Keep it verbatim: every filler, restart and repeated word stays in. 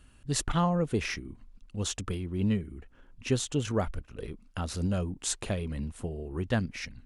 This power of issue was to be renewed just as rapidly as the notes came in for redemption.